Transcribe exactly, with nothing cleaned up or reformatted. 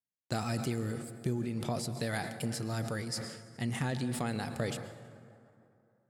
the idea of building parts of their app into libraries, and how do you find that approach?